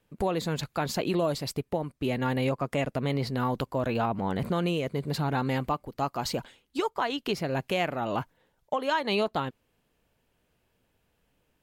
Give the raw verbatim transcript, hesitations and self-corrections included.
puolisonsa kanssa iloisesti pomppien aina joka kerta meni sinne autokorjaamoon, että no niin, että nyt me saadaan meidän paku takaisin. Ja joka ikisellä kerralla oli aina jotain.